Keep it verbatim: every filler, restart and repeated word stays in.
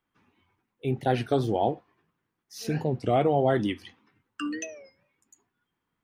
Em traje casual, se encontraram ao ar livre.